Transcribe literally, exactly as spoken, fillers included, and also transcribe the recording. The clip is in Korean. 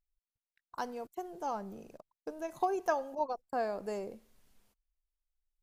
아니요, 팬더 아니에요. 근데 거의 다 온 것 같아요. 네.